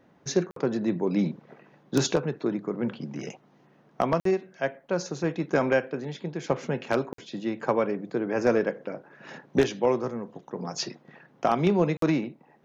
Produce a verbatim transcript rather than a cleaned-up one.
জুসের কথা যদি বলি, জুসটা আপনি তৈরি করবেন কি দিয়ে? আমাদের একটা সোসাইটিতে আমরা একটা জিনিস কিন্তু সবসময় খেয়াল করছি যে খাবারের ভিতরে ভেজালের একটা বেশ বড় ধরনের উপক্রম আছে। তা আমি মনে করি